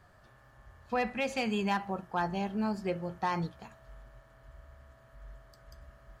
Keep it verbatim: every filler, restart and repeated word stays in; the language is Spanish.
Fue precedida por "Cuadernos de Botánica".